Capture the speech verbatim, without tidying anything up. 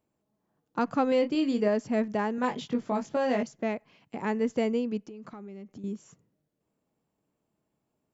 our community leaders have done much to foster respect and understanding between communities